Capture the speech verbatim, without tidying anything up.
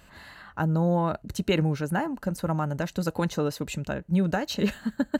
оно... Теперь мы уже знаем к концу романа, да, что закончилось, в общем-то, неудачей.